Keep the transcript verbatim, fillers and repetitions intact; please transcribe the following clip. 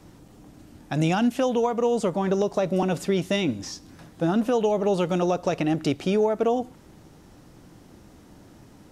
And the unfilled orbitals are going to look like one of three things. The unfilled orbitals are going to look like an empty p orbital,